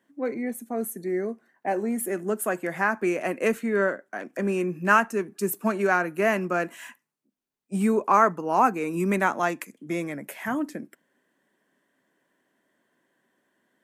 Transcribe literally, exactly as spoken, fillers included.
what you're supposed to do. At least it looks like you're happy. And if you're, I I mean, not to just point you out again, but you are blogging. You may not like being an accountant,